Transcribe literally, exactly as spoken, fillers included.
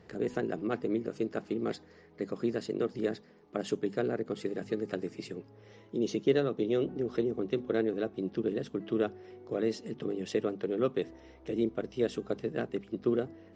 cabezan las más de mil doscientas firmas recogidas en dos días para suplicar la reconsideración de tal decisión. Y ni siquiera la opinión de un genio contemporáneo de la pintura y la escultura, cual es el tomelloso Antonio López, que allí impartía su cátedra de pintura